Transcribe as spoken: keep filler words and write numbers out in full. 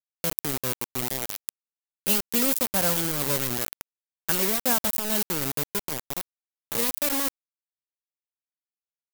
incluso para un nuevo vendedor. A medida que va pasando el tiempo,